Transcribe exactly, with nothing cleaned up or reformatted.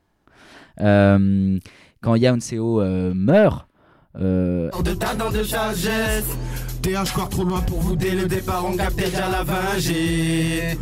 Euh, quand Yaon Seo euh, meurt, euh... de talent de sagesse, T H score trop loin pour vous dès le départ, on capte déjà la vingt G.